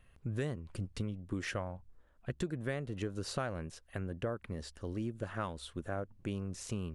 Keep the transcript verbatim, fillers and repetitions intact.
Then, continued Beauchamp, I took advantage of the silence and the darkness to leave the house without being seen.